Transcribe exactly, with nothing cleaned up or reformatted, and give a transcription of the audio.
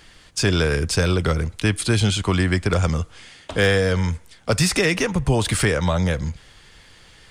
til, øh, til alle, der gør det. Det, det synes jeg sgu lige er vigtigt at have med. Øhm, og de skal ikke hjem på påskeferie, mange af dem.